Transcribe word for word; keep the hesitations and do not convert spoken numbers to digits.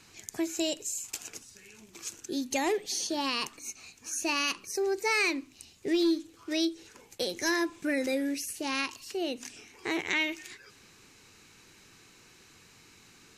Because it's, we don't share sets all the time. We, we, it got blue section. And, and